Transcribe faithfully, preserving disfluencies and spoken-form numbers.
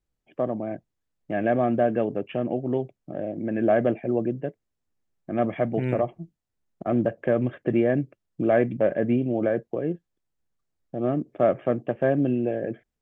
محترمه يعني. يعني لعيبه عندها جوده. تشان اوغلو آه، من اللعيبه الحلوه جدا، انا بحبه امم. بصراحه. عندك مختريان، لعيب قديم ولعيب كويس. تمام. ف... فانت فاهم ال-